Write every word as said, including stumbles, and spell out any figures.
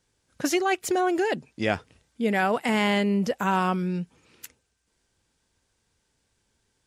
because he liked smelling good. Yeah. You know, and um,